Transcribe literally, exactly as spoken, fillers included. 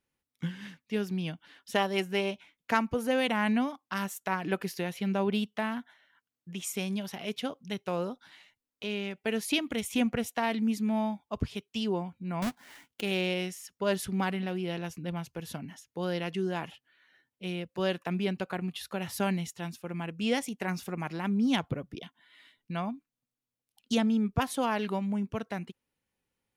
Dios mío. O sea, desde campos de verano hasta lo que estoy haciendo ahorita, diseño, o sea, he hecho de todo, eh, pero siempre, siempre está el mismo objetivo, ¿no? Que es poder sumar en la vida de las demás personas, poder ayudar, eh, poder también tocar muchos corazones, transformar vidas y transformar la mía propia, ¿no? Y a mí me pasó algo muy importante.